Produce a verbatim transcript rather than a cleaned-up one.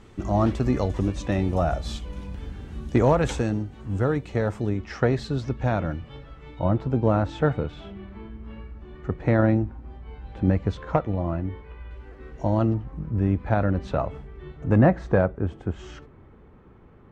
onto the ultimate stained glass. The AutoSyn very carefully traces the pattern onto the glass surface, preparing to make his cut line on the pattern itself. The next step is to